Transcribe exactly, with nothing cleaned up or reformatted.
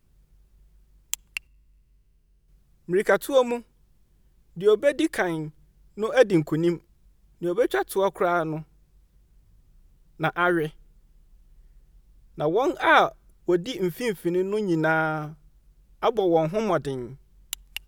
Mirikatuo mu, deɛ obedi kan no adi nkonim, deɛ obetwa toɔ koraa no na awe. Na wɔn a wodi mfimfini no nyinaa abɔ wɔn ho mmɔden.